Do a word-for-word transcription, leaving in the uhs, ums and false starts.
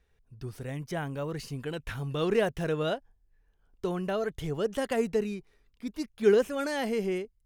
दुसऱ्यांच्या अंगावर शिंकणं थांबव रे अथर्व. तोंडावर ठेवत जा काहीतरी. किती किळसवाणं आहे हे.